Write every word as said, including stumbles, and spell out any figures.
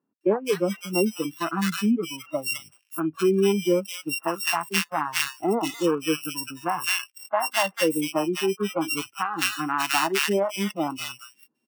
Area destination for unbeatable photos, from premium gifts to show-stopping styles and irresistible desserts. Start by saving thirty-three percent with time on our body care and candles.